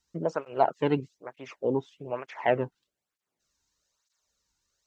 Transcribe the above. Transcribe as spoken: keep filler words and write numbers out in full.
في مثلًا لأ خارج ما فيش خالص وما عملش حاجة.